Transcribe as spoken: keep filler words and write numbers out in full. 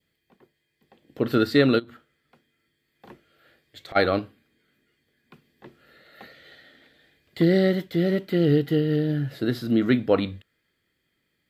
put it to the same loop, just tie it on. Da, da, da, da, da. So this is my rig body.